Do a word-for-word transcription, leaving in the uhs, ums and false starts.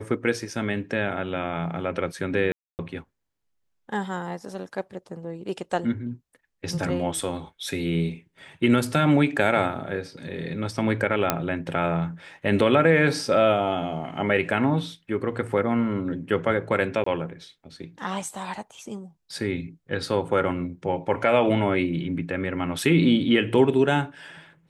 fui precisamente a la, a la atracción de Tokio. Ajá, ese es el que pretendo ir. ¿Y qué tal? Ujú. Está Increíble. hermoso, sí. Y no está muy cara, es, eh, no está muy cara la, la entrada. En dólares ah, americanos, yo creo que fueron, yo pagué cuarenta dólares, así. Ah, está baratísimo. Sí, eso fueron por, por cada uno y invité a mi hermano. Sí, y, y el tour dura.